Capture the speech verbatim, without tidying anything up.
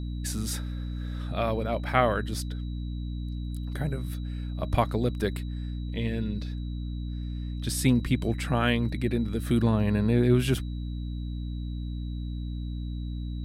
places uh, without power, just kind of apocalyptic, and just seeing people trying to get into the food line, and it, it was just